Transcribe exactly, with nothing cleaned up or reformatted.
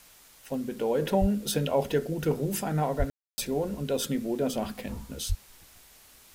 Von Bedeutung sind auch der gute Ruf einer Organisation und das Niveau der Sachkenntnis.